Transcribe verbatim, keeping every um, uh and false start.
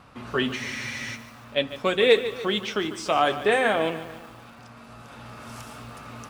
pre and put it pre-treat side down